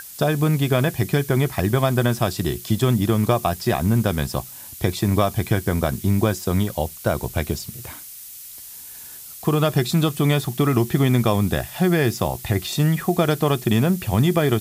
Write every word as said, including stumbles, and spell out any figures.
짧은 기간에 백혈병이 발병한다는 사실이 기존 이론과 맞지 않는다면서 백신과 백혈병 간 인과성이 없다고 밝혔습니다. 코로나 백신 접종의 속도를 높이고 있는 가운데 해외에서 백신 효과를 떨어뜨리는 변이 바이러스